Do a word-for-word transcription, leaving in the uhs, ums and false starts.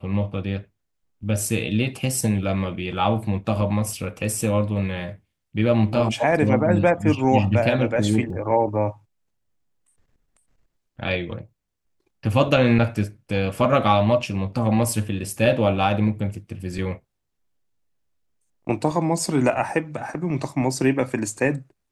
في النقطة دي. بس ليه تحس ان لما بيلعبوا في منتخب مصر تحس برضه ان بيبقى ما منتخب مش مصر عارف، ما برضه بقاش مش بقى في مش مش الروح بقى، ما بكامل بقاش في قوته؟ الإرادة. ايوه. تفضل انك تتفرج على ماتش المنتخب مصر في الاستاد ولا عادي ممكن في التلفزيون؟ منتخب مصر لا، أحب أحب منتخب مصر يبقى في الاستاد.